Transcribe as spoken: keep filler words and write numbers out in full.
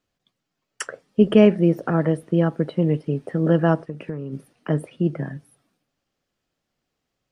He gave these artists the opportunity to live out their dreams as he does.